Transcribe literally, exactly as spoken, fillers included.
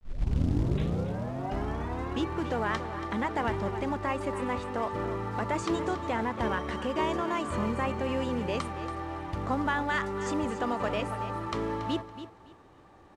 ブイアイピー とは、あなたはとっても大切な人、私にとってあなたはかけがえのない存在という意味です。こんばんは、清水智子です。